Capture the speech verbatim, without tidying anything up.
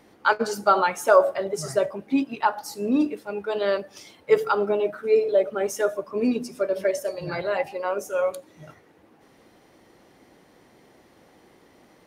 I'm just by myself, and this right. is like completely up to me if I'm gonna if I'm gonna create like myself a community for the first time in yeah. my life, you know. So. Yeah.